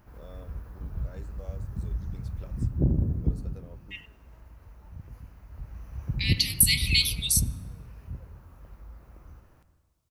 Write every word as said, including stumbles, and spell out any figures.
ähm, wo du reisen warst, also Lieblingsplatz? War das Wetter dann auch gut? Äh, tatsächlich muss